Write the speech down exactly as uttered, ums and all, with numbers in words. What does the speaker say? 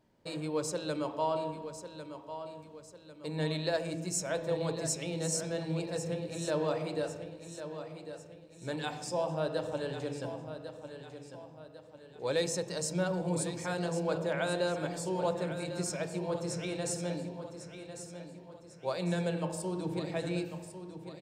عليه وسلم قال وسلم قال إن لله تسعة وتسعين اسما مئة إلا واحدة من أحصاها دخل الجنة. وليست أسماؤه سبحانه وتعالى محصورة في تسعة وتسعين اسما، وإنما المقصود في الحديث